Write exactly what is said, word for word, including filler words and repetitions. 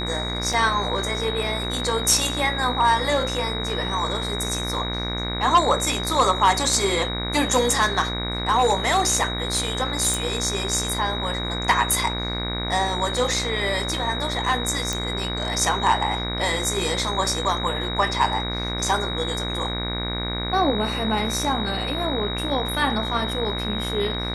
对，像我在这边一周七天的话，六天基本上我都是自己做。然后我自己做的话，就是就是中餐嘛。然后我没有想着去专门学一些西餐或者什么大菜，呃，我就是基本上都是按自己的那个想法来，呃，自己的生活习惯或者是观察来，想怎么做就怎么做。那我们还蛮像的，因为我做饭的话，就我平时